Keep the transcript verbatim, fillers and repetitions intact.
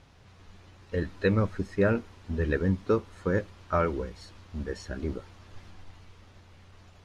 El tema oficial del evento fue "Always" de Saliva.